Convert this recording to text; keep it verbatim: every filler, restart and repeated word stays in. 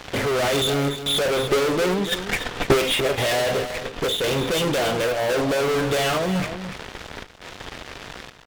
Horizon set of buildings, which have had the same thing done. They're all lowered down.